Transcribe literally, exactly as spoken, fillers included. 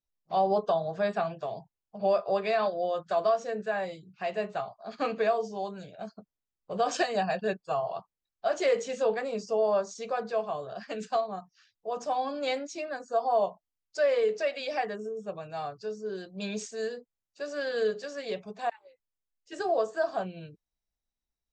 哦，我懂，我非常懂。我我跟你讲，我找到现在还在找呢，不要说你了，我到现在也还在找啊。而且其实我跟你说，习惯就好了，你知道吗？我从年轻的时候最最厉害的是什么呢？就是迷失，就是就是也不太。其实我是很